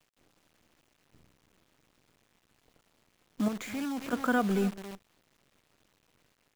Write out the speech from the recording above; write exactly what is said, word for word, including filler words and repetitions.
мультфильмы про корабли